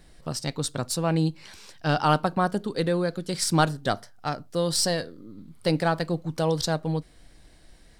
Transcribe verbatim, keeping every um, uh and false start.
vlastně jako zpracovaný, ale pak máte tu ideu jako těch smart dat a to se tenkrát jako kutalo třeba pomocí